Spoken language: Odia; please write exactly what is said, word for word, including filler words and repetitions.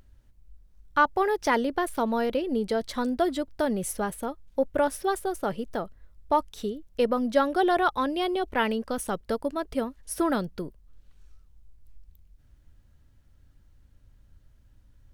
ଆପଣ ଚାଲିବା ସମୟରେ ନିଜ ଛନ୍ଦଯୁକ୍ତ ନିଃଶ୍ୱାସ ଓ ପ୍ରଶ୍ୱାସ ସହିତ ପକ୍ଷୀ ଏବଂ ଜଙ୍ଗଲର ଅନ୍ୟାନ୍ୟ ପ୍ରାଣୀଙ୍କ ଶବ୍ଦକୁ ମଧ୍ୟ ଶୁଣନ୍ତୁ ।